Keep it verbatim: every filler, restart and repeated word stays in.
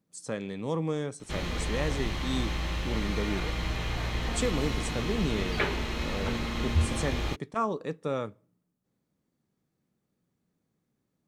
социальные нормы, социальные связи и уровень доверия. Вообще, в моем представлении, социальный капитал – это